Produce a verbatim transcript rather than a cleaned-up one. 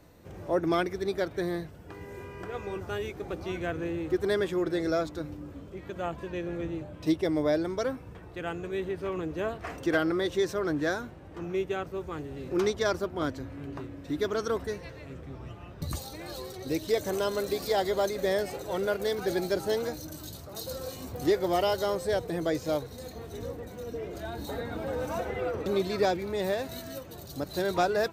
और डिमांड कितनी करते हैं? मुल तो जी एक पच्ची कर दे जी। कितने में छोड़ देंगे लास्ट? एक दस दे दूंगे जी। ठीक है। मोबाइल नंबर चौरानवे छे सौ उनंजा चौरानवे छे सौ उनंजा उन्नी चार सौ पाँच जी। उन्नी चार सौ पाँच। ठीक है ब्रदर, ओके। देखिए खन्ना मंडी की आगे वाली भैंस, ऑनर नेम देविंदर सिंह, ये गवारा गांव से आते हैं भाई साहब। नीली रावी में है, मत्थे में बाल है,